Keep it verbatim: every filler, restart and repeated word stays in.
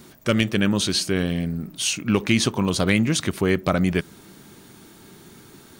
También tenemos este lo que hizo con los Avengers, que fue para mí de